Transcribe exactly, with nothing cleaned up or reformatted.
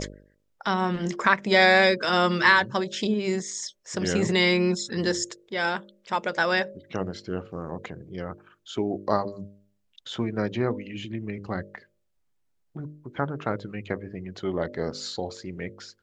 um, crack the egg, um, add probably cheese, some Yeah, seasonings, and just yeah, chop it up that way. you kind of stir fry. Okay, yeah. So um, so in Nigeria we usually make like we, we kind of try to make everything into like a saucy mix.